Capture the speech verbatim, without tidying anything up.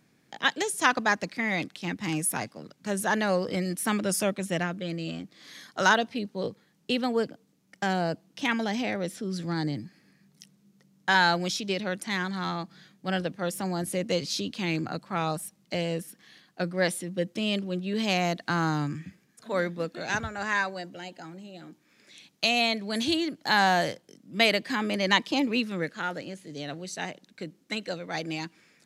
I, let's talk about the current campaign cycle, because I know in some of the circles that I've been in, a lot of people, even with uh, Kamala Harris, who's running, uh, when she did her town hall, one of the person, someone said that she came across as aggressive. But then when you had um, Cory Booker, I don't know how I went blank on him. And when he uh, made a comment, and I can't even recall the incident, I wish I could think of it right now,